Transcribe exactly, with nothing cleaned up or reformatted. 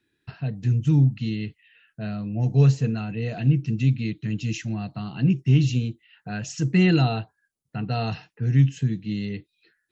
Dunzugi Mogo Senare, Ani Tindigi, Dunji Shunata, Ani Deji, Spela, Tanda Perutsugi,